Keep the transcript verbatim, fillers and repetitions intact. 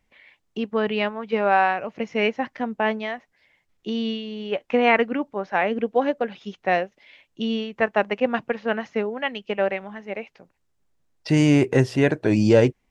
y podríamos llevar, ofrecer esas campañas y crear grupos, ¿sabes? Grupos ecologistas y tratar de que más personas se unan y que logremos hacer esto. Sí, es cierto, y hay